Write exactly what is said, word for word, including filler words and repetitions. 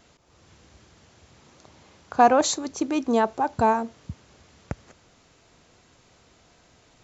хорошего тебе дня пока